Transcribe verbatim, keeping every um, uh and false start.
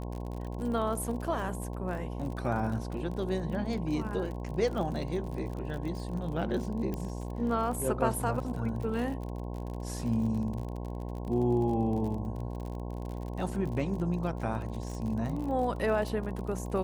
Nossa, um clássico, vai. Um clássico. Já tô vendo, já revi. Tô, ver não, né? Rever, que eu já vi esse filme várias vezes. Nossa, passava muito, né? Sim. O... É um filme bem domingo à tarde, sim, né? Eu achei muito gostoso.